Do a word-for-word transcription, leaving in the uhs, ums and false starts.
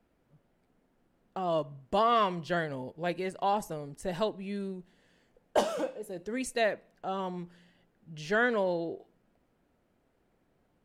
a bomb journal. Like, it's awesome to help you. It's a three-step um, journal